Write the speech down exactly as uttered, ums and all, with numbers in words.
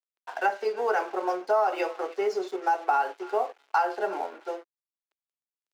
raffigura un promontorio proteso sul Mar Baltico al tramonto.